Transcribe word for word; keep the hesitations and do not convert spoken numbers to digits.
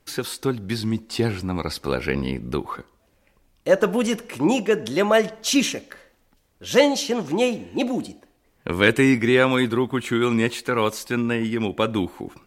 в столь безмятежном расположении духа. Это будет книга для мальчишек. Женщин в ней не будет. В этой игре мой друг учуял нечто родственное ему по духу.